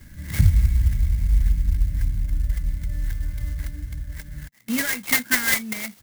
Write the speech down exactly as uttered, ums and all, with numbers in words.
You like true crime, myth?